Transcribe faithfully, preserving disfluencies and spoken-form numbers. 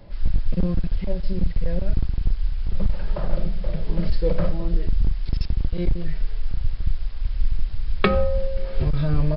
You catch me, Scott. I'm stuck on it. And